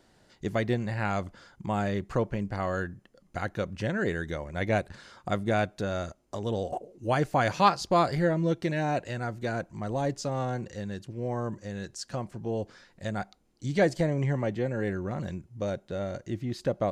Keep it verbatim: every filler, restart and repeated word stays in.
if I didn't have my propane powered backup generator going. I got, I've got uh, a little Wi-Fi hotspot here I'm looking at, and I've got my lights on, and it's warm and it's comfortable. And I, you guys can't even hear my generator running, but uh, if you step out